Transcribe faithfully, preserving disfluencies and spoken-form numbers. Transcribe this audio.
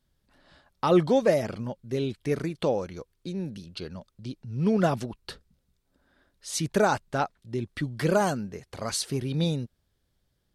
al governo del territorio indigeno di Nunavut. Si tratta del più grande trasferimento